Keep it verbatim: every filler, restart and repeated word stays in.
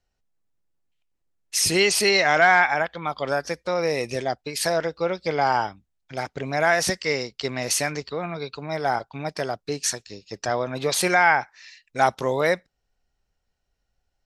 Sí, sí, ahora, ahora que me acordaste todo de, de la pizza, yo recuerdo que la, las primeras veces que, que me decían de que bueno, que come la, cómete la pizza, que, que está bueno. Yo sí la, la probé,